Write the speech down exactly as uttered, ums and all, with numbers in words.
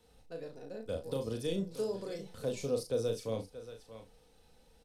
Наверное, да? Да. Вот. Добрый день. Добрый. Хочу рассказать вам